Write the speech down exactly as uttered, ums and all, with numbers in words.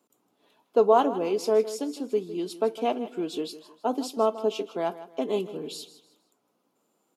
The waterways are extensively used by cabin cruisers, other small pleasure craft, and anglers.